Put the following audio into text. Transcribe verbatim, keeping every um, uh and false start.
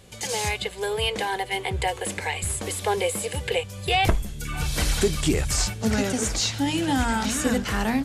The marriage of Lillian Donovan and Douglas Price. Respondez, s'il vous plaît. Yeah. The Gifts. Look at this china. You see the pattern?